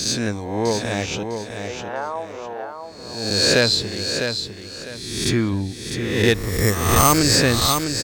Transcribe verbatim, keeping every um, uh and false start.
in the world passion, necessity, necessity to hit common sense.